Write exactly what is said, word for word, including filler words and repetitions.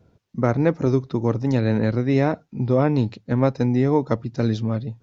Barne produktu gordinaren erdia doanik ematen diogu kapitalismoari.